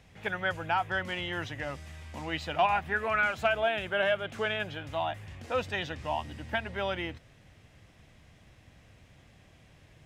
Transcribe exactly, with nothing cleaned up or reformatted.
I can remember not very many years ago when we said, oh, if you're going outside land, you better have the twin engines and all that. Those days are gone. The dependability